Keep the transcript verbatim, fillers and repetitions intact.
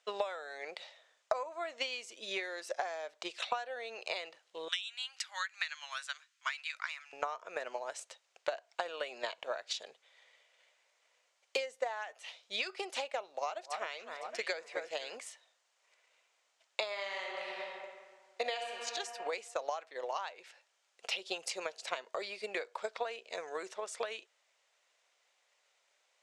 learned over these years of decluttering and leaning toward minimalism, mind you, I am not a minimalist, but I lean that direction, is that you can take a lot of time to go through things and, in essence, just waste a lot of your life taking too much time. Or you can do it quickly and ruthlessly.